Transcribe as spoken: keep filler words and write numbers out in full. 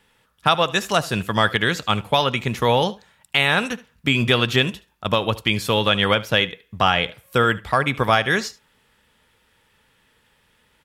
How about this lesson for marketers on quality control and being diligent about what's being sold on your website by third-party providers?